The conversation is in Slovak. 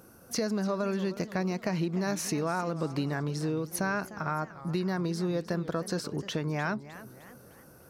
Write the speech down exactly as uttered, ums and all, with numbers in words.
Cia sme hovorili, že je taká nejaká hybná sila alebo dynamizujúca a dynamizuje ten proces učenia.